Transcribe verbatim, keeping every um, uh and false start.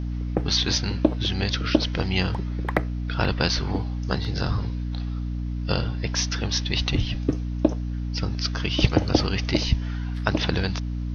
Ihr müsst wissen, symmetrisch ist bei mir gerade bei so manchen Sachen äh, extremst wichtig. Sonst kriege ich manchmal so richtig Anfälle, wenn es